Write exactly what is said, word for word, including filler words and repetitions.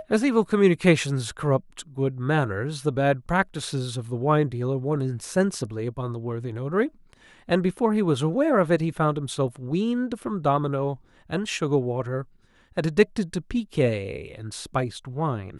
As evil communications corrupt good manners, the bad practices of the wine dealer won insensibly upon the worthy notary, and before he was aware of it he found himself weaned from domino and sugar-water, and addicted to piquet and spiced wine.